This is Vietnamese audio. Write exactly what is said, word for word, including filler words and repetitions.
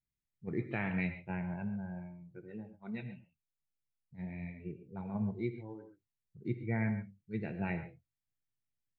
một ít tràng này, tràng là ăn là tôi thấy là ngon nhất này. À, lòng ngon một ít thôi, một ít gan với dạ dày.